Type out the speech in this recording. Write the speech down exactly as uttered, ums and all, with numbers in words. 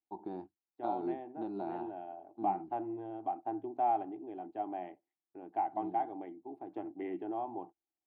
OK. Cho Ừ, nên á, nên cho nên là là bản ừm. thân, ơ, bản thân chúng ta là những người làm cha mẹ, rồi cả con cái Ừm. của mình cũng phải chuẩn bị cho nó một